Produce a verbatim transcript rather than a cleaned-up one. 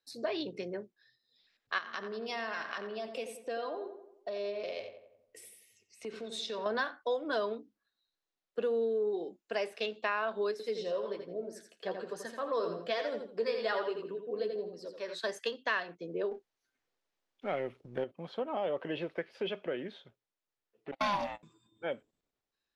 isso daí, entendeu? A, a, minha, a minha questão é se funciona ou não para esquentar arroz, feijão, legumes, que é o que você falou. Eu não quero grelhar o legumes, eu quero só esquentar, entendeu? Ah, deve funcionar. Eu acredito até que seja para isso. É,